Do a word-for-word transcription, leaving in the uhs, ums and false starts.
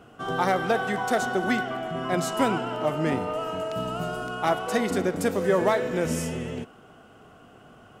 I have let you touch the weak and strength of me. I've tasted the tip of your rightness